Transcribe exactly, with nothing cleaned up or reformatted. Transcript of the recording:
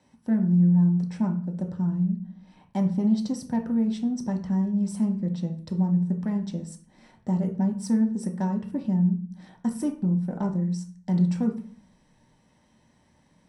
firmly around the trunk of the pine, and finished his preparations by tying his handkerchief to one of the branches, that it might serve as a guide for him, a signal for others, and a trophy.